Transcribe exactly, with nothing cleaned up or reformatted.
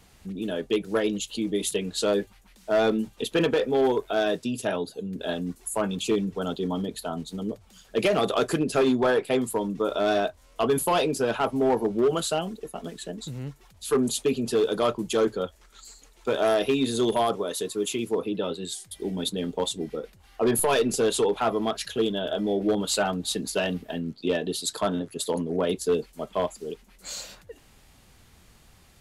you know, big range Q boosting. So um, it's been a bit more uh, detailed and, and finely tuned when I do my mixdowns. And I'm not, again, I, I couldn't tell you where it came from, but uh, I've been fighting to have more of a warmer sound, if that makes sense. Mm-hmm. It's from speaking to a guy called Joker, but uh, he uses all hardware, so to achieve what he does is almost near impossible. But I've been fighting to sort of have a much cleaner and more warmer sound since then, and yeah, this is kind of just on the way to my path, really.